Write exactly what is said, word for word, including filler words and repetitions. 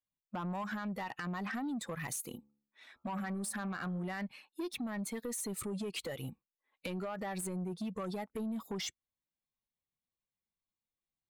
و ما هم در عمل همینطور هستیم. ما هنوز هم معمولاً یک منطق صفر و یک داریم. انگار در زندگی باید بین خوش